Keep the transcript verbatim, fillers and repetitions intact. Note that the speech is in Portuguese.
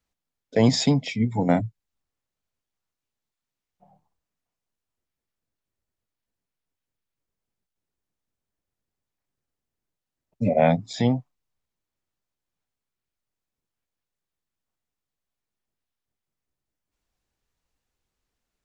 Tem incentivo, né? É, sim,